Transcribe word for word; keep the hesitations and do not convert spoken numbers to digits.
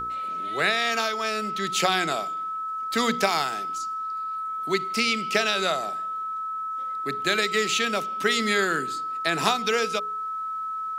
When I went to China two times with Team Canada, with delegation of premiers and hundreds of